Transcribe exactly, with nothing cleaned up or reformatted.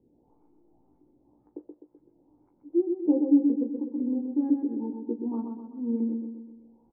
Есть какие-то достопримечательности в Москве?